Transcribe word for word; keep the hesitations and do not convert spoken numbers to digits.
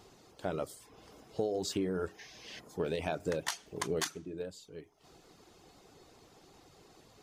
kind of holes here where they have the, where you can do this. So